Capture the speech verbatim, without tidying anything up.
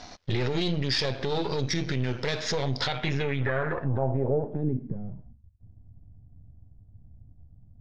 Les ruines du château occupent une plateforme trapézoïdale d'environ un hectare.